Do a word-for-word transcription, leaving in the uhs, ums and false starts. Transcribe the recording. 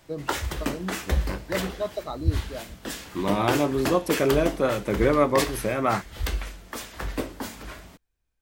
ده مش فاهمني؟ ده بيتنطط عليك يعني. ما انا بالظبط كان ليا ت- تجربه برضه سيئه مع